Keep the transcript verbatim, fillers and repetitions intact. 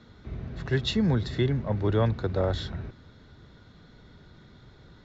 включи мультфильм о буренка даша